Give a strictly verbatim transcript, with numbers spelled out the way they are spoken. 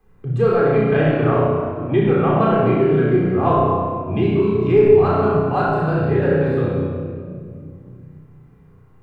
ఉద్యోగానికి టైంకి రావు, నిన్ను రమ్మన్న మీటింగులకి రావు, నీకు ఏ మాత్రం బాధ్యత లేదనిపిస్తుంది.